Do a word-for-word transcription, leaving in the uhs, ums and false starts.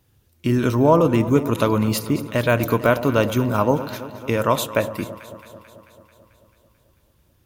Il ruolo dei due protagonisti era ricoperto da June Havoc e Ross Petty.